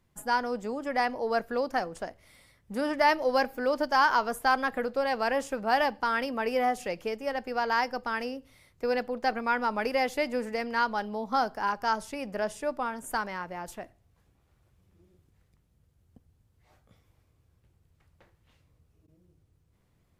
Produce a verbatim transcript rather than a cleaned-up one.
બનાસનો જૂજ dam overflow થયો છે। જૂજ dam overflow થતા આ વિસ્તારના ખેડૂતોને વર્ષભર પાણી મળી રહેશે। ખેતી અને પીવાલાયક પાણી તેઓને પૂરતા પ્રમાણમાં મળી રહેશે। જૂજ ડેમના મનમોહક આકાશી દ્રશ્યો પણ સામે આવ્યા છે।